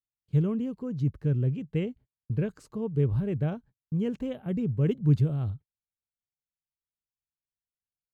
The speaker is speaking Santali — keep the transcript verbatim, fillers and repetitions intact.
ᱠᱷᱮᱞᱳᱰᱤᱭᱟᱹ ᱠᱚ ᱡᱤᱛᱠᱟᱹᱨ ᱞᱟᱹᱜᱤᱫ ᱛᱮ ᱰᱨᱟᱜᱽᱥ ᱠᱚ ᱵᱮᱣᱦᱟᱨ ᱮᱫᱟ ᱧᱮᱞᱛᱮ ᱟᱹᱰᱤ ᱵᱟᱹᱲᱤᱡ ᱵᱩᱡᱷᱟᱹᱜᱼᱟ ᱾